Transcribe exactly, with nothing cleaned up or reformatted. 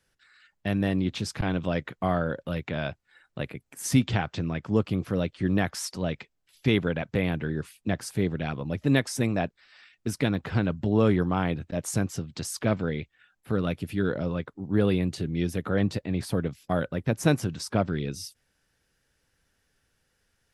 And then you just kind of like are like a like a sea captain, like looking for like your next like favorite at band or your next favorite album, like the next thing that is going to kind of blow your mind, that sense of discovery for like if you're uh, like really into music or into any sort of art, like that sense of discovery is